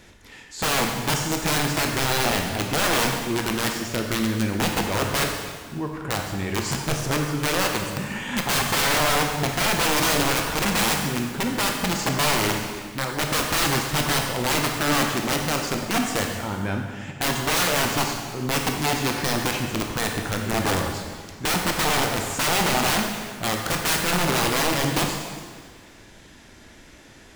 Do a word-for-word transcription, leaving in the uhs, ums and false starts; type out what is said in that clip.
So this is the time to start bringing them in. Ideally, it would be nice to start bringing them in a week ago, but we're procrastinators. That's what happens. Uh, so uh, we kind of go in and we're putting back, and putting back pretty slowly. Now what that does is take off a lot of the foliage that might have some insect on them, as well as just make an easier transition for the plant to cut indoors. Then put a solid on it, uh, cut back on the window, and just